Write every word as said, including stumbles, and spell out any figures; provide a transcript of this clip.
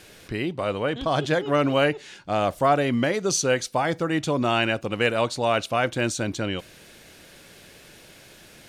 by the way, Project Runway, uh, Friday, May the sixth, five thirty till nine at the Nevada Elks Lodge, five ten Centennial.